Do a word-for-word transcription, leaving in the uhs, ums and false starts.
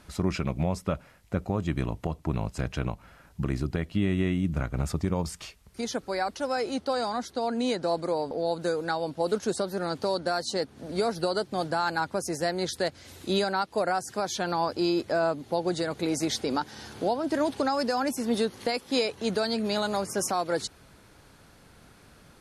srušenog mosta također bilo potpuno odsečeno. Blizu Tekije je i Dragana Sotirovski. Kiša pojačava i to je ono što nije dobro ovdje na ovom području, s obzirom na to da će još dodatno da nakvasi zemljište i onako raskvašeno i e, pogođeno klizištima. U ovom trenutku na ovoj deonici između Tekije i Donjeg Milanovca saobraćaj